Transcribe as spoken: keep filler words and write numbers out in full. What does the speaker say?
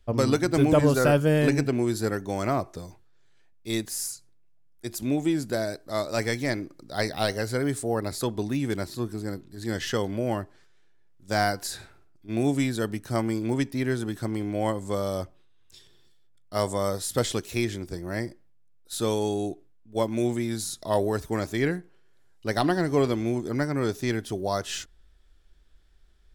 Um, but look at the, the movies that are, look at the movies that are going up though. It's it's movies that uh, like again, I like I said it before, and I still believe it. And I still is gonna is gonna show more that movies are becoming movie theaters are becoming more of a of a special occasion thing, right? So what movies are worth going to theater? Like I'm not gonna go to the movie. I'm not gonna go to the theater to watch